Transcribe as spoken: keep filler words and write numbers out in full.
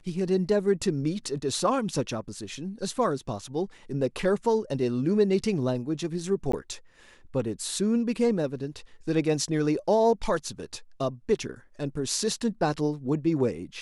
He had endeavored to meet and disarm such opposition, as far as possible, in the careful and illuminating language of his report. But it soon became evident that against nearly all parts of it, a bitter and persistent battle would be waged.